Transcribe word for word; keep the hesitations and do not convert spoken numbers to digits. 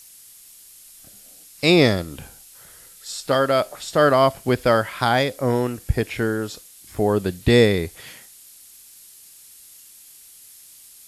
And start up, start off with our high-owned pitchers for the day.